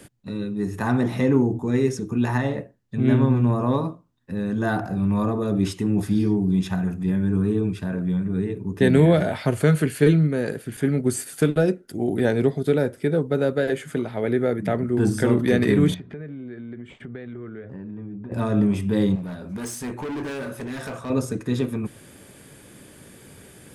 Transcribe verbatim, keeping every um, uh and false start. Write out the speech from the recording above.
آه، بتتعامل حلو وكويس وكل حاجة، انما من امم. وراه آه، لا، من وراه بقى بيشتموا فيه ومش عارف بيعملوا ايه ومش عارف بيعملوا ايه وكده يعني هو يعني. حرفيا في الفيلم في الفيلم جثته طلعت، ويعني روحه طلعت كده، وبدأ بقى يشوف اللي حواليه بقى بيتعاملوا كانوا بالظبط يعني ايه الوش كده. التاني اللي اللي مش باين له يعني. اللي مش- اه اللي مش باين بقى، بس كل ده في الاخر خالص اكتشف انه